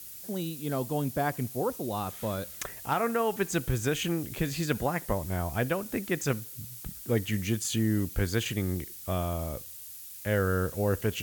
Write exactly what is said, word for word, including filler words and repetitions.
You know, going back and forth a lot, but I don't know if it's a position because he's a black belt now. I don't think it's a like jiu-jitsu positioning uh, error, or if it's